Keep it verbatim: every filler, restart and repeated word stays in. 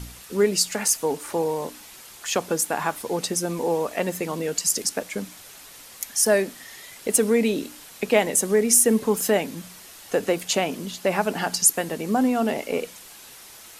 really stressful for shoppers that have autism or anything on the autistic spectrum. So it's a really, again, it's a really simple thing that they've changed. They haven't had to spend any money on it. It